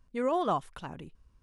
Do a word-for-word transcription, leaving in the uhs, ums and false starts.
You're all off, Cloudy.